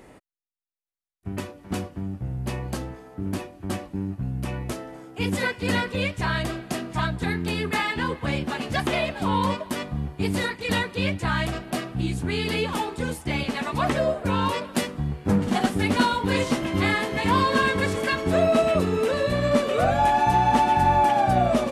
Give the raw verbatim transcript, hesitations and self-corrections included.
It's turkey lurkey time. Tom Turkey ran away, but he just came home. It's turkey lurkey time. He's really home to stay, never more to roam. Let us make a wish, and may all our wishes come true.